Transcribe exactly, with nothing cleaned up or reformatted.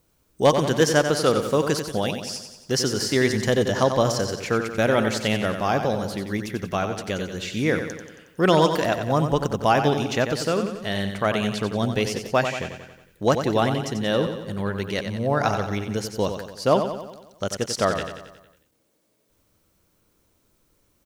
Welcome to this episode of Focus Points. This is a series intended to help us as a church better understand our Bible as we read through the Bible together this year. We're going to look at one book of the Bible each episode and try to answer one basic question. What do I need to know in order to get more out of reading this book? So, let's get started.